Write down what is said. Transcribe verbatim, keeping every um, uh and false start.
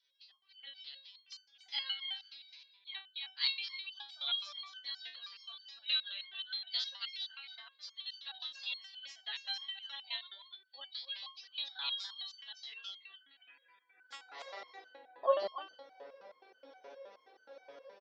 Ja, ja, eigentlich die Voraussetzung, dass wir das auch hören können, ist, was ich gesagt habe, zumindest bei uns jetzt diese Dateien werden und die funktionieren auch so, dass wir das hören können. Und, und